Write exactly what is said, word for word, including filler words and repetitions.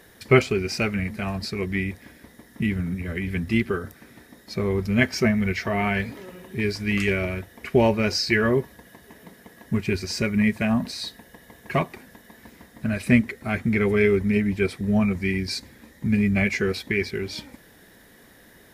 especially the seventy-eighth ounce, it'll be even, you know, even deeper. So the next thing I'm going to try is the uh, twelve S zero, which is a seven-eighths ounce cup, and I think I can get away with maybe just one of these mini nitro spacers.